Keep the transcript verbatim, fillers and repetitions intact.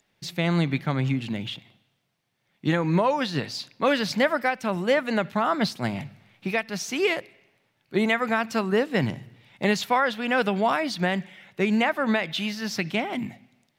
his family become a huge nation. You know, Moses, Moses never got to live in the promised land. He got to see it, but he never got to live in it. And as far as we know, the wise men, they never met Jesus again.